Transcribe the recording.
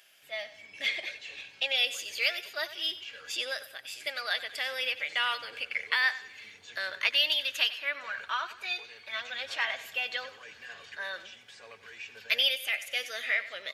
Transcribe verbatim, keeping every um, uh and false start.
So, anyway, she's really fluffy. She looks like she's going to look like a totally different dog when we pick her up. Um, I do need to take her more often, and I'm going to try to schedule, um, I need to start scheduling her appointment